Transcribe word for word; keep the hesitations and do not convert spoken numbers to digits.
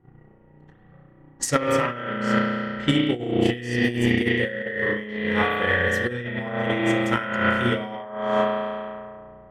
sometimes people just need to get their information out there. It's really marketing, sometimes P R.